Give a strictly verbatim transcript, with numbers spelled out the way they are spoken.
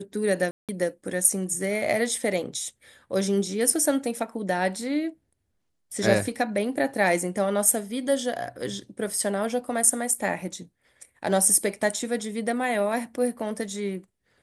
estrutura da vida, por assim dizer, era diferente. Hoje em dia, se você não tem faculdade, você já É, fica bem para trás. Então, a nossa vida já- j- profissional já começa mais tarde. A nossa expectativa de vida é maior por conta de